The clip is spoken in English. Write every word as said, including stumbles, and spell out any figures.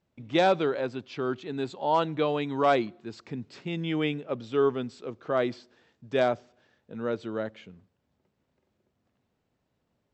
together as a church in this ongoing rite, this continuing observance of Christ's death and resurrection.